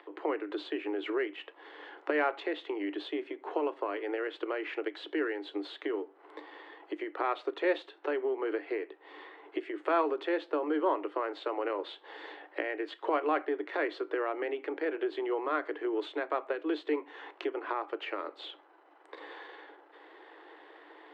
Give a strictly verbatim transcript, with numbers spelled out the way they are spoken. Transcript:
the point of decision is reached. They are testing you to see if you qualify in their estimation of experience and skill. If you pass the test, they will move ahead. If you fail the test, they'll move on to find someone else. And it's quite likely the case that there are many competitors in your market who will snap up that listing given half a chance.